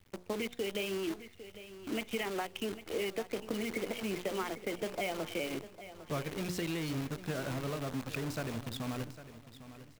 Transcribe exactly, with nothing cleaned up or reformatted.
booliisku ay leeyihiin ma jiraan laakiin dadka community dhexdiisa maaragtay dad ayaa la sheegay waa kad imsay leeyihiin dadka hadallada maqashay imsa dhimatay Soomaaliyeed